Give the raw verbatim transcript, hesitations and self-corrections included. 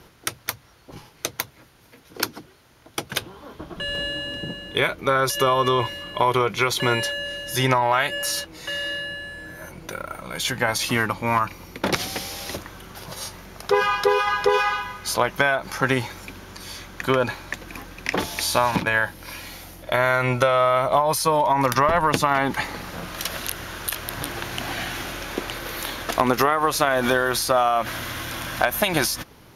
Yeah, that's the auto auto adjustment xenon lights, and uh, let you guys hear the horn. It's like that, pretty good sound there. And uh, also on the driver side, on the driver side, there's uh, I think it's